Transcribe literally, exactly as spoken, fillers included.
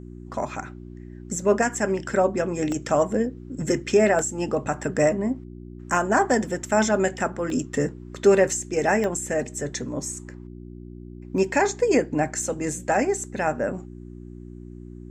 kocha. Wzbogaca mikrobiom jelitowy, wypiera z niego patogeny, a nawet wytwarza metabolity, które wspierają serce czy mózg. Nie każdy jednak sobie zdaje sprawę,